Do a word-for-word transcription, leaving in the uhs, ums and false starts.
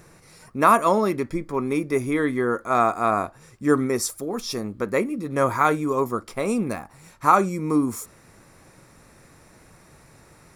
Not only do people need to hear your uh, uh, your misfortune, but they need to know how you overcame that, how you move